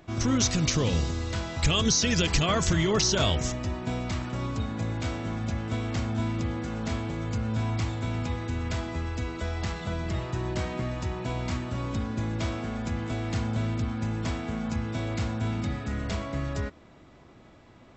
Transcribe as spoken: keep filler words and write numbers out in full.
cruise control. Come see the car for yourself.